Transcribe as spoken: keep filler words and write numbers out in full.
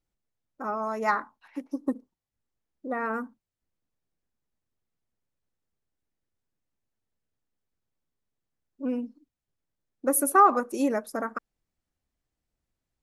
اه يعني. لا. مم. بس صعبة تقيلة بصراحة.